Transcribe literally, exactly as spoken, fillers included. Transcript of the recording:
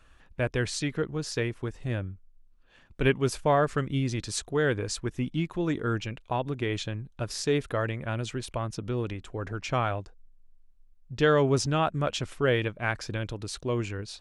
that their secret was safe with him. But it was far from easy to square this with the equally urgent obligation of safeguarding Anna's responsibility toward her child. Darrow was not much afraid of accidental disclosures.